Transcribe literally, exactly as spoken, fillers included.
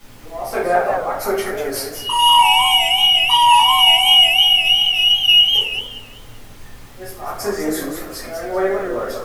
Also got Oxo churches. This box is used for scaring away windlers.